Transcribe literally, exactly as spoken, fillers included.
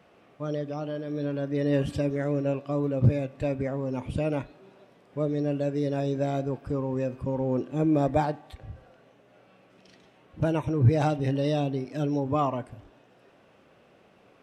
وأن يجعلنا من الذين يستمعون القول فيتبعون أحسنه ومن الذين إذا ذكروا يذكرون. أما بعد، فنحن في هذه الليالي المباركة